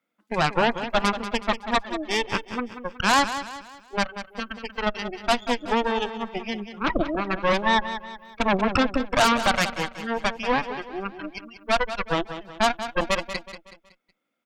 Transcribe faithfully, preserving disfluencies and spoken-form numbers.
Luego, vamos a intentar aprender a enfocar la relación respecto a los aprendizajes luego de los conocimientos, una buena, como muy concentrada en la recreación educativa, que tenemos también muy claro que podemos empezar a aprender